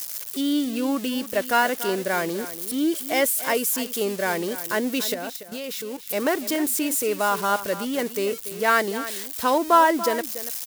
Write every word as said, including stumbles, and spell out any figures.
EUD. प्रकारकेन्द्राणि E S I C केन्द्राणि अन्विष येषु एमर्जेन्सी सेवाः प्रदीयन्ते, यानि थौबाल् जनपदे